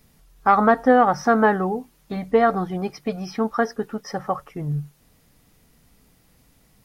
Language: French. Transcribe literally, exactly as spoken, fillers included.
Armateur à Saint-Malo, il perd dans une expédition presque toute sa fortune.